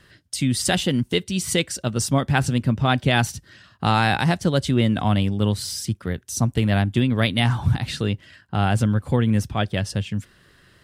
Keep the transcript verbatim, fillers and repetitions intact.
to session fifty-six of the Smart Passive Income Podcast. Uh, I have to let you in on a little secret, something that I'm doing right now, actually, uh, as I'm recording this podcast session.